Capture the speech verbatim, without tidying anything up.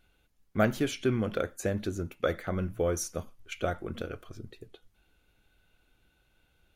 Manche Stimmen und Akzente sind bei Common Voice noch stark unterrepräsentiert.